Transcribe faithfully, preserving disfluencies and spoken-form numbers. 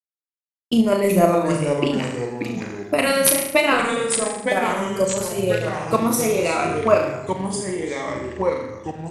y no les daba No les muerte daba, no les fina, daba fina. muerte Pero fina. Pero desesperados desesperados preguntaban cómo se, llega- desesperados cómo se llegaba al preguntaban pueblo. cómo se llegaba al pueblo. ¿Cómo